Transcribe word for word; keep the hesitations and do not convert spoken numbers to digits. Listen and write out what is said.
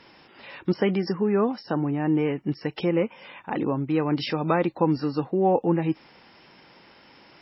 Msaidizi huyo Samoyane Nsekele aliwaambia waandishi wa habari kwa mzozo huo unahitaji